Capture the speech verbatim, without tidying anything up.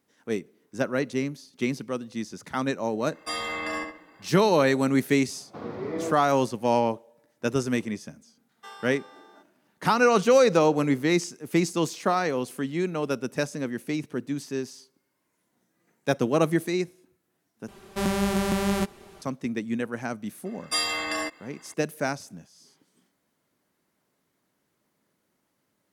Wait, is that right, James? James, the brother of Jesus, count it all what? Joy when we face trials of all. That doesn't make any sense, right? Count it all joy, though, when we face, face those trials, for you know that the testing of your faith produces, that the what of your faith? That something that you never have before, right? Steadfastness.